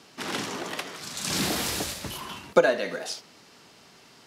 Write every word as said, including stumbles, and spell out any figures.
But I digress.